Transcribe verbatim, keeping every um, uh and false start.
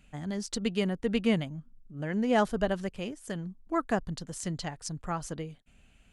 plan is to begin at the beginning, learn the alphabet of the case, and work up into the syntax and prosody.